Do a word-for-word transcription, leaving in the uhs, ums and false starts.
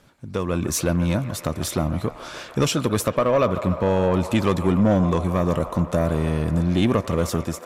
Dawla al-Islamia, lo Stato islamico, ed ho scelto questa parola perché è un po' il titolo di quel mondo che vado a raccontare nel libro attraverso le testimonianze